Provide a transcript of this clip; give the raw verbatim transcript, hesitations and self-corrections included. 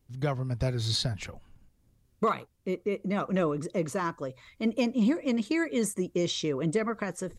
government that is essential. Right. It, it, no, no, ex- exactly. And and here and here is the issue. And Democrats have